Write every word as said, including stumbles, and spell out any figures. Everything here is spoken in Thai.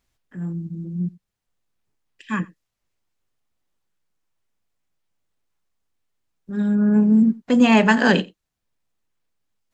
อืมค่ะอืมเป็นยังไงบ้างเอ่ย